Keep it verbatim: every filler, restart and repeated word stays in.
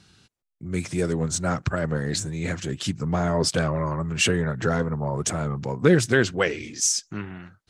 make the other ones not primaries, then you have to keep the miles down on them and show you're not driving them all the time. And blah. There's there's ways. Mm-hmm.